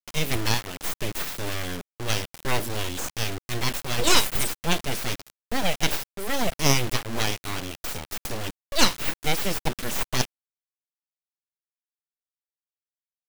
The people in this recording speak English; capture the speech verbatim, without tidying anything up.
even that, like, speaks for white privilege, and, and that's why yeah. it's, it's not just, like, really, it's really aimed at white audiences. So, like, yeah, this is the perspective